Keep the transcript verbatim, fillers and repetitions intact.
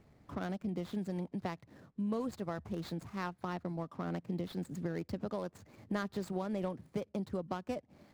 chronic conditions, and in fact, most of our patients have five or more chronic conditions. It's very typical. It's not just one. They don't fit into a bucket.